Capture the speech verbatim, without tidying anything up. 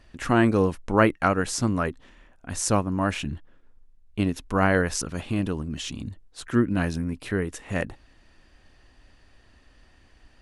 A triangle of bright outer sunlight, I saw the Martian, in its briarus of a handling machine, scrutinizing the curate's head.